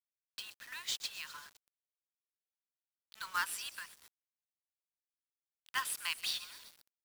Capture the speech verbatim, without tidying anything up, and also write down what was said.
Die Plüschtiere. Nummer sieben. Das Mäppchen.